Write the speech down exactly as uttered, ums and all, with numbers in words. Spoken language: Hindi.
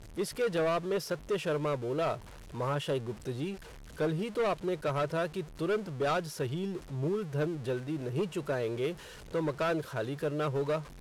इसके जवाब में सत्य शर्मा बोला, महाशय गुप्त जी, कल ही तो आपने कहा था कि तुरंत ब्याज सहील मूलधन जल्दी नहीं चुकाएंगे तो मकान खाली करना होगा।